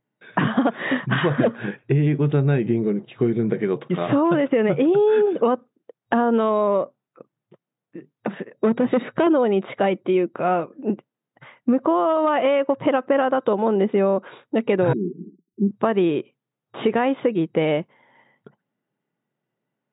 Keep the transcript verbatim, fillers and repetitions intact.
英語じゃない言語に聞こえるんだけどとか。そうですよね。英語あの私不可能に近いっていうか、向こうは英語ペラペラだと思うんですよ。だけど、やっぱり違いすぎて、